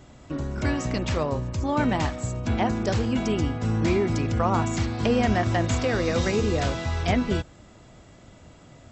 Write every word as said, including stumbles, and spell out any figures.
cruise control, floor mats, F W D, rear defrost, A M F M stereo radio, M P